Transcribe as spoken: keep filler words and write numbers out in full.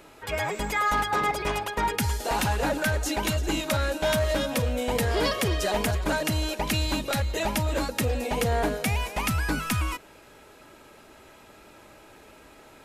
तारा नाच के दीवाना है मुनिया, जनतानी की बाटे पूरा दुनिया।